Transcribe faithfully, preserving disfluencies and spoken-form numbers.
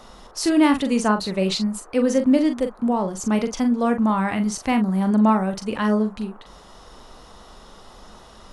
Soon after these observations, it was admitted that Wallace might attend Lord Mar and his family on the morrow to the Isle of Bute.